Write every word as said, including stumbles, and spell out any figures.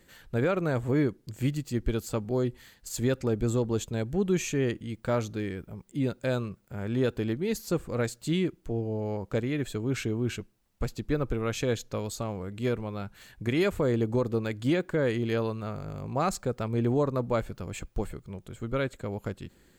Наверное, вы видите перед собой светлое безоблачное будущее и каждые там, N лет или месяцев расти по карьере все выше и выше, постепенно превращаешь в того самого Германа Грефа или Гордона Гека или Элона Маска там, или Уоррена Баффета, вообще пофиг, ну, то есть выбирайте, кого хотите.